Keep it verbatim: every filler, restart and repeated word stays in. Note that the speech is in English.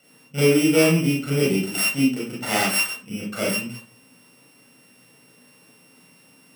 May we then be permitted to speak of the past in the present,